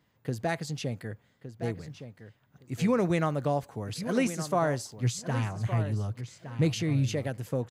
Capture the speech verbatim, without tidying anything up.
Because Backus and Schenker, they win. If you want to win on the golf course, at least as far as your style and how you look, make sure you check out the folks